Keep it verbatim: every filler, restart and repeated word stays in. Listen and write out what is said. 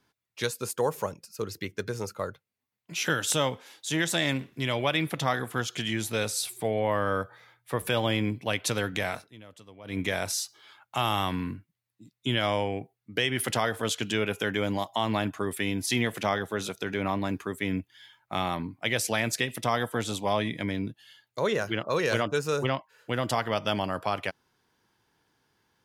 just the storefront, so to speak, the business card. Sure. So, so you're saying, you know, wedding photographers could use this for fulfilling, like, to their guests, you know, to the wedding guests. Um, you know, baby photographers could do it if they're doing lo- online proofing. Senior photographers if they're doing online proofing. Um, I guess landscape photographers as well. I mean, oh yeah, we don't, oh yeah. We don't, a- we don't, we don't talk about them on our podcast.